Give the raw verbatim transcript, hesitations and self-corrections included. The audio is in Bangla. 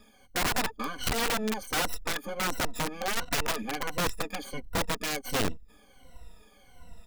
আমাদেরকে সামান্য ফাস্ট পারফরমেন্সের জন্য আমরা হেড অফিস থেকে শিক্ষা পেতে আছি।